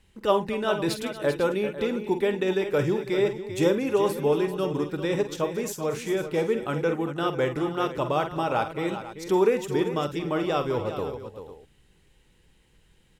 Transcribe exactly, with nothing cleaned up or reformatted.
કાઉન્ટીના district attorney Tim કુકેન્ડેલે કહ્યું કે Jamie rose બોલિનનો મૃતદેહ છવ્વીસ વર્ષીય કેવિન અંડરવુડના બેડરૂમના કબાટમાં રાખેલ સ્ટોરેજ બિનમાંથી મળી આવ્યો હતો.